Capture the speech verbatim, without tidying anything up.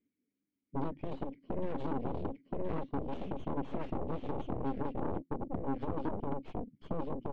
Depuis cette première journée, cette première assemblée, je me suis rendu compte de son développement pour une grande interruption, sans interruption.